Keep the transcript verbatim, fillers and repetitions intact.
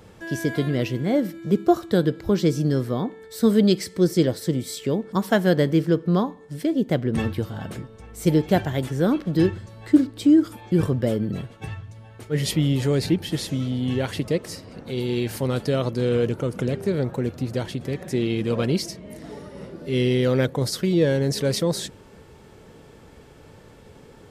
qui s'est tenue à Genève, des porteurs de projets innovants sont venus exposer leurs solutions en faveur d'un développement véritablement durable. C'est le cas par exemple de Culture Urbaine. Moi, je suis Joris Lips, je suis architecte et fondateur de, de Cloud Collective, un collectif d'architectes et d'urbanistes. Et on a construit une installation